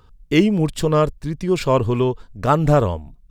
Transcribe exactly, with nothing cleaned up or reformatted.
এই মূর্ছনার তৃতীয় স্বর হল গান্ধারম।